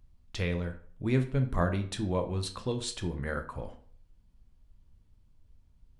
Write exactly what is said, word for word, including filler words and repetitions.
Taylor, we have been party to what was close to a miracle.